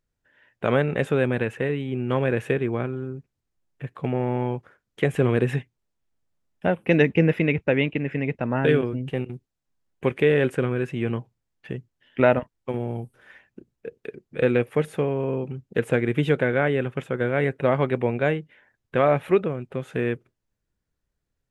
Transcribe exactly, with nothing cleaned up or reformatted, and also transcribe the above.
También eso de merecer y no merecer, igual es como, ¿quién se lo merece? Ah, ¿quién, de- quién define que está bien, quién define que está mal? Digo, Sí, ¿quién, por qué él se lo merece y yo no? Sí, claro. como eh, eh, el esfuerzo, el sacrificio que hagáis, el esfuerzo que hagáis, el trabajo que pongáis, te va a dar fruto. Entonces,